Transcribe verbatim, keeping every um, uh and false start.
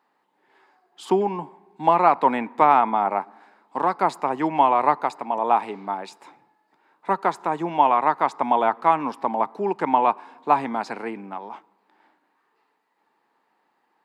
Sun maratonin päämäärä on rakastaa Jumalaa rakastamalla lähimmäistä. Rakastaa Jumalaa rakastamalla ja kannustamalla, kulkemalla lähimmäisen rinnalla.